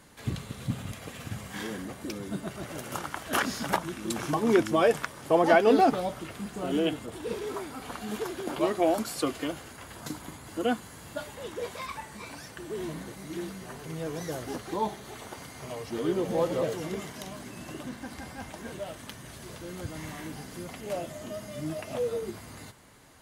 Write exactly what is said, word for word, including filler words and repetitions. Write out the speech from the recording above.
Machen wir zwei. Schauen wir gleich runter? Alle. Ich habe keine Angst gesagt, gell? Oder? So. Schnell noch vor, ja.